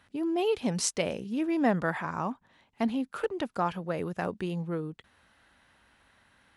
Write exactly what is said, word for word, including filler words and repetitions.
You made him stay, you remember how, and he couldn't have got away without being rude.